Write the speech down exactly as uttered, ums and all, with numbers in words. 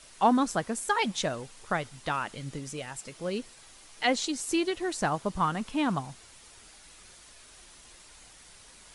almost like a sideshow," cried Dot enthusiastically, as she seated herself upon a camel.